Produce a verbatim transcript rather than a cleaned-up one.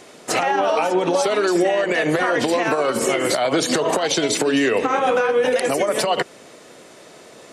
I would like Senator Warren and Mayor Bloomberg, uh, this question is for you. I want to talk